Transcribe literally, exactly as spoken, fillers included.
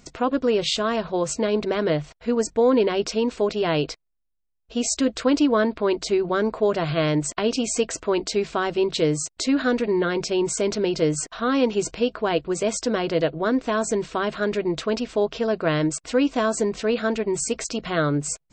probably a Shire horse named Mammoth, who was born in eighteen forty-eight. He stood twenty-one point two one quarter hands (eighty-six point two five inches, two hundred nineteen centimeters) high, and his peak weight was estimated at one thousand five hundred twenty-four kilograms (three thousand three hundred sixty pounds).